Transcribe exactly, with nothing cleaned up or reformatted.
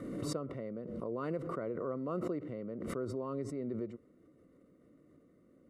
sum payment, a line of credit, or a monthly payment for as long as the individual